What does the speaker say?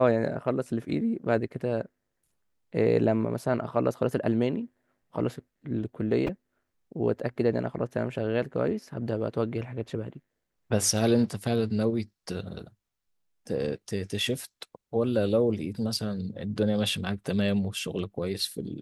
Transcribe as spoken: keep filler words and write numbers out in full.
اه يعني اخلص اللي في ايدي بعد كده. إيه لما مثلا اخلص خلاص الالماني، اخلص الكليه واتاكد ان انا خلاص تمام شغال كويس، هبدا بقى اتوجه لحاجات شبه دي. بس هل انت فعلا ناوي ت- ت- ت- تشفت، ولا لو لقيت مثلا الدنيا ماشية معاك تمام والشغل كويس في